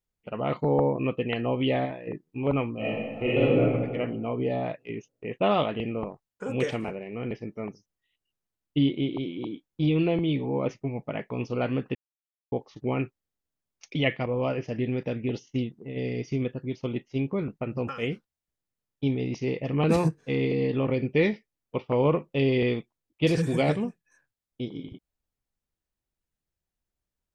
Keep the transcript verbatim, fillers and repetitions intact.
trabajo, no tenía novia, eh, bueno, me quería una con la que era mi novia, este, estaba valiendo Ok. mucha madre, ¿no? En ese entonces. Y, y, y, y un amigo, así como para consolarme, tenía Xbox One y acababa de salir Metal Gear, Ci- eh, sí, Metal Gear Solid cinco, el Phantom Ah, Pain, y me dice, hermano, eh, lo renté, por favor, eh, ¿quieres jugarlo? Y